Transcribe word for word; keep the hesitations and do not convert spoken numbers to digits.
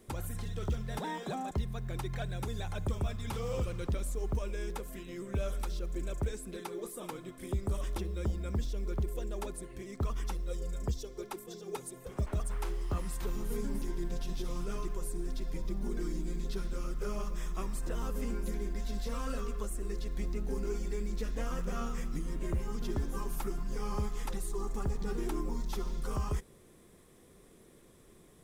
Wasikito chondalela madiva kandikana mwila atomandi love. Gonna just so pale to feel you left. Mash up in a place and then know what's on the pinga. Chena ina mishanga tifana what's pika. Chena ina mishanga tifana what's pika. I'm starving, dili di chinjala. Di pasile chipite kuno ine ni jadada. I'm starving, dili di chinjala. Di pasile chipite kuno ine ni jadada. Me and the real jela from young. This so pale tale muchanga.